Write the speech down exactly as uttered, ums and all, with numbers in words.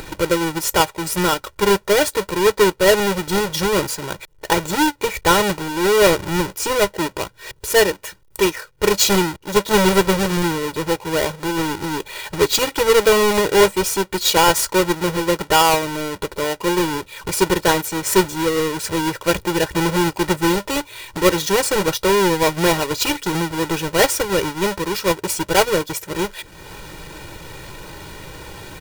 подали у відставку в знак протесту проти певних дій Джонсона. А дій тих там було ну, ціла купа. Серед тих причин, які не задовольнили його колег, були і вечірки в урядовому офісі під час ковідного локдауну, тобто коли усі британці сиділи у своїх квартирах, не могли нікуди вийти, Борис Джонсон влаштовував мега-вечірки, йому було дуже весело, і він порушував усі правила, які створив